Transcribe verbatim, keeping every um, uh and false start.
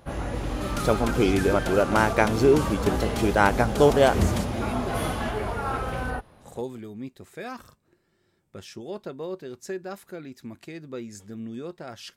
Trong phong thủy thì địa mặt của Đạt Ma càng giữ thì chiến trận trừ tà càng tốt đấy ạ. חוב לאומי תופח. בשורות הבאות ארצה דווקא להתמקד בהזדמנויות ההשקעה